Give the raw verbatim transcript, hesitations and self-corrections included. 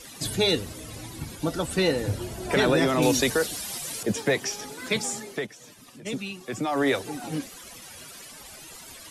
It's fair. मतलब fair. Can fair I let you in a little secret? It's fixed. Fixed? Fixed. Maybe. It's, it's not real.